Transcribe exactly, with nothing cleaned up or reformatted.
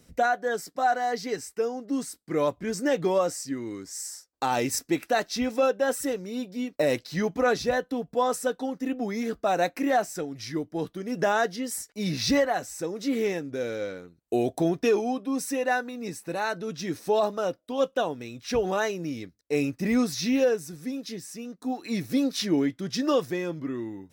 voltadas para a gestão dos próprios negócios. A expectativa da CEMIG é que o projeto possa contribuir para a criação de oportunidades e geração de renda. O conteúdo será ministrado de forma totalmente online entre os dias vinte e cinco e vinte e oito de novembro.